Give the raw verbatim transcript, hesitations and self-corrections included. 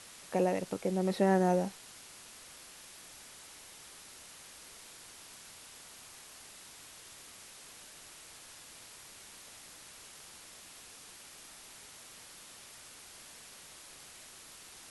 Calaver, porque no me suena nada.